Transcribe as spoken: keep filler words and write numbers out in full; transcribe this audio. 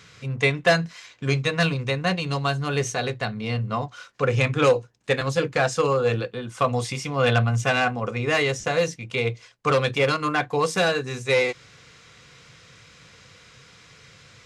intentan, lo intentan, lo intentan y nomás no les sale tan bien, ¿no? Por ejemplo, tenemos el caso del el famosísimo de la manzana mordida, ya sabes, que, que prometieron una cosa desde